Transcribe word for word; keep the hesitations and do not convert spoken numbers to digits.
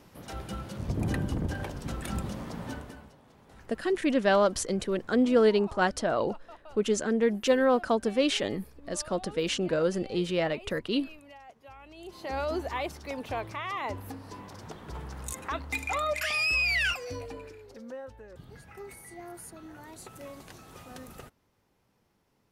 The country develops into an undulating plateau, which is under general cultivation, as cultivation goes in Asiatic Turkey. Johnny shows ice cream truck has. I'm, oh man! It melted. Let's go sell some ice cream.